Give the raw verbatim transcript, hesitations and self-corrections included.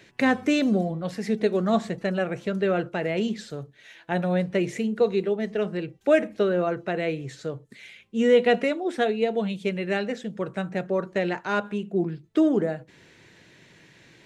Catemu, no sé si usted conoce, está en la región de Valparaíso, a noventa y cinco kilómetros del puerto de Valparaíso. Y de Catemu sabíamos en general de su importante aporte a la apicultura.